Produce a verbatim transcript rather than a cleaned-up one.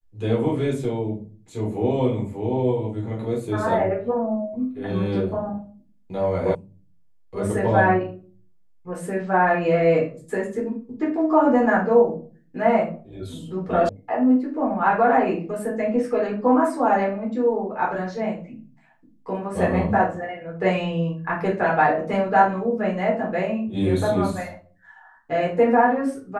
Daí eu vou ver se eu, se eu vou, não vou, vou ver como é que vai ser, Ah, sabe? é bom, Porque, é muito bom. não, é. Oi, pode Você falar. vai, você vai é, ser tipo tipo um coordenador, né, Isso. do projeto. É muito bom. Agora aí, você tem que escolher, como a sua área é muito abrangente, como você mesmo Aham. está dizendo, tem aquele trabalho, tem o da nuvem, né, também, que eu Isso, estava isso. vendo. É, tem vários.